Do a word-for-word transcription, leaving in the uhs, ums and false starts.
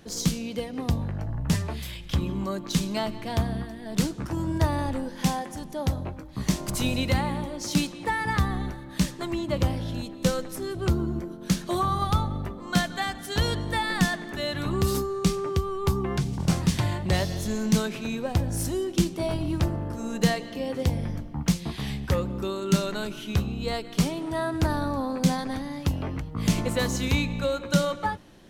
少しでも気持ちが軽くなるはずと口に出したら涙が一粒おまた伝ってる。夏の日は過ぎてゆくだけで心の日焼けが治らない。優しい言葉